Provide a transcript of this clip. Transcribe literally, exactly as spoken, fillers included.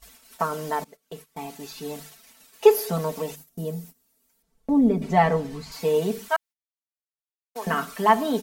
standard estetici. Che sono questi? Un leggero V-shape, una clavicula